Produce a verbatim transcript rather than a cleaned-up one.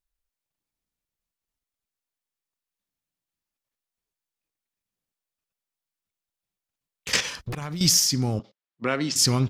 Bravissimo, bravissimo.